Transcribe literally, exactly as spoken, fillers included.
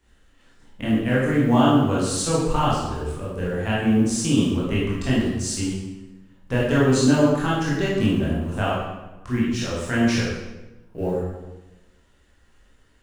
And every one was so positive of their having seen what they pretended to see, that there was no contradicting them without breach of friendship, or